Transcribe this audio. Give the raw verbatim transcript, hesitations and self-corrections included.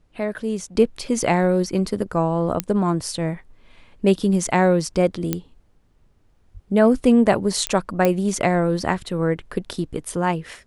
Heracles dipped his arrows into the gall of the monster, making his arrows deadly. No thing that was struck by these arrows afterward could keep its life.